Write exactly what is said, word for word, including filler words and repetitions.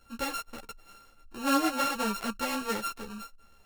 desperate. Really wasn't a dangerous thing.